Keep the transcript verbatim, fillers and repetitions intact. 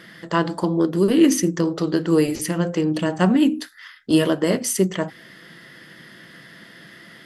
tratado como uma doença, então toda doença ela tem um tratamento e ela deve ser tratada